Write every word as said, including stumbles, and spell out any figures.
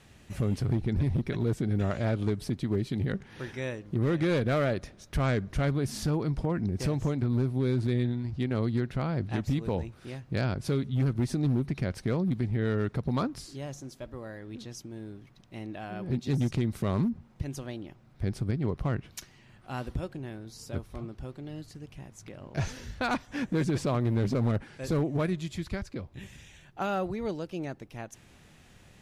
phone so he can he can listen in our ad-lib situation here. We're good. We're, we're good. good. All right. Tribe. Tribe is so important. It's yes. so important to live within, you know, your tribe, Absolutely. your people. Yeah. Yeah. So you have recently moved to Catskill. You've been here a couple months? Yeah, since February. We just moved. And, uh, we and, just and you came from? Pennsylvania. Pennsylvania. What part? Uh, the Poconos. So the from the Poconos to the Catskills. There's a song in there somewhere. So why did you choose Catskill? Uh, we were looking at the Catskills.